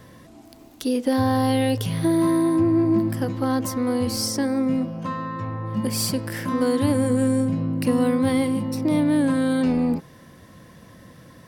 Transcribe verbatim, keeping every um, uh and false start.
Giderken kapatmışsın ışıkları, görmek ne mümkün.